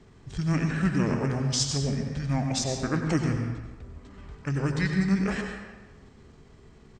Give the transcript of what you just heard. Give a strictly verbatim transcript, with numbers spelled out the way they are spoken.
ثنائي الحذاء على مستوى امتناع أصابع القدم. العديد من الأحيان